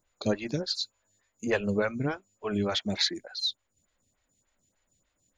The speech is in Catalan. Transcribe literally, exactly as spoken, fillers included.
collides, i al novembre, olives marcides.